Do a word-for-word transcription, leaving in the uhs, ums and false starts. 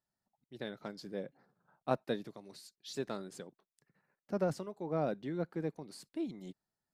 みたいな感じであったりとかもししてたんですよ。ただその子が留学で今度スペインに